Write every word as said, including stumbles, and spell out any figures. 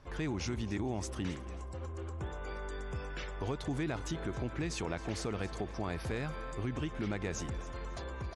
Créer aux jeux vidéo en streaming. Retrouvez l'article complet sur la console rétro point F R, rubrique Le Magazine.